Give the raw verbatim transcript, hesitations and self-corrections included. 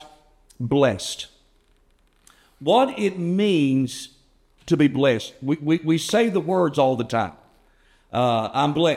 blessed. What it means to be blessed. We, we, we say the words all the time. Uh, I'm blessed.